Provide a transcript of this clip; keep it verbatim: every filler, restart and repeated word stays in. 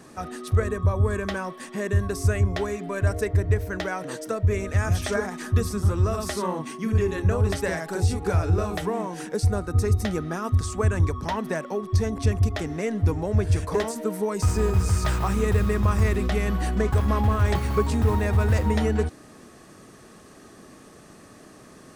Spread it by word of mouth, heading the same way, but I take a different route. Stop being abstract, this is a love song. You didn't notice that, cause you got love wrong. It's not the taste in your mouth, the sweat on your palm, that old tension kicking in the moment you're calm. It's the voices, I hear them in my head again. Make up my mind, but you don't ever let me in the